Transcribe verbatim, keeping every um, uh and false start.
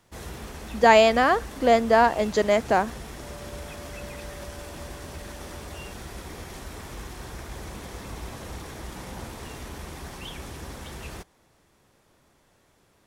Diana, Glenda, and Janetta.